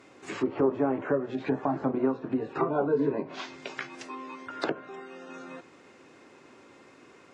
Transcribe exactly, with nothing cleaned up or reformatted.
If we kill Johnny, Trevor's just gonna find somebody else to be his punk. I'm not listening.